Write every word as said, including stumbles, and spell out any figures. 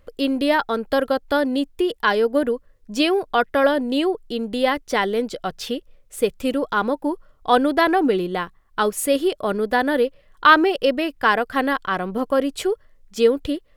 India ଅନ୍ତର୍ଗତ ନୀତି ଆୟୋଗରୁ ଯେଉଁ ଅଟଳ ନ୍ୟୁ ଇଣ୍ଡିଆ ଚ୍ୟାଲେଞ୍ଜ ଅଛି, ସେଥିରୁ ଆମକୁ ଅନୁଦାନ ମିଳିଲା ଆଉ ସେହି ଅନୁଦାନରେ ଆମେ ଏବେ କାରଖାନା ଆରମ୍ଭ କରିଛୁ, ଯେଉଁଠି